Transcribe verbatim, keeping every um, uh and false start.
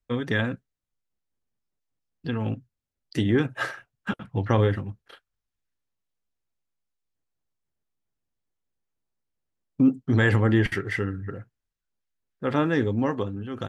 有一点那种底蕴，我不知道为什么。嗯，没什么历史，是是是。但是它那个墨尔本就感